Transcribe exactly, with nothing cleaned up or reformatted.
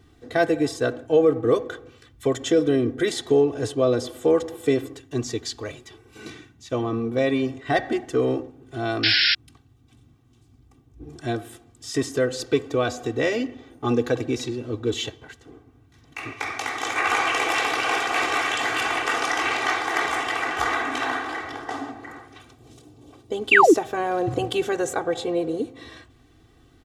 Catechist at Overbrook for children in preschool as well as fourth, fifth, and sixth grade. So I'm very happy to um, have Sister speak to us today on the Catechism of Good Shepherd. Thank you, Stefano, and thank you for this opportunity.